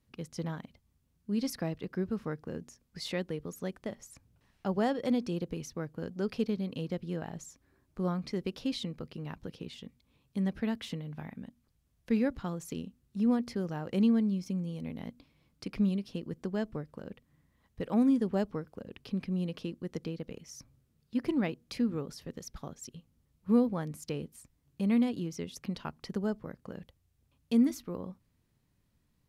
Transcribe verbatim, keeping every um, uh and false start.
is denied. We described a group of workloads with shared labels like this. A web and a database workload located in A W S belong to the vacation booking application in the production environment. For your policy, you want to allow anyone using the internet to communicate with the web workload, but only the web workload can communicate with the database. You can write two rules for this policy. Rule one states, internet users can talk to the web workload. In this rule,